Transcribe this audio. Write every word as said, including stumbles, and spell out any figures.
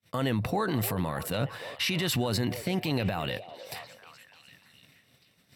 unimportant for Martha. She just wasn't thinking about it.